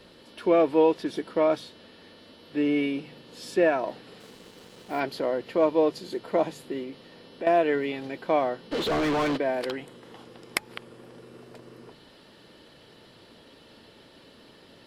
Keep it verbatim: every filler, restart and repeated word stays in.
twelve volts is across the cell. I'm sorry, twelve volts is across the battery in the car. There's only one battery.